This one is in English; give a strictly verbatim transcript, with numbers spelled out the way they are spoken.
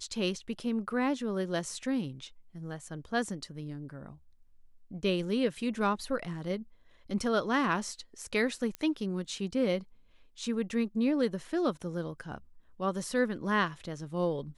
taste became gradually less strange and less unpleasant to the young girl. Daily a few drops were added, until at last, scarcely thinking what she did, she would drink nearly the fill of the little cup, while the servant laughed as of old.